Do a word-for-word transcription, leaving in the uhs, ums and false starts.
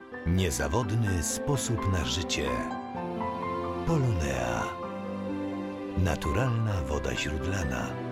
Niezawodny sposób na życie. Polonea. Naturalna woda źródlana.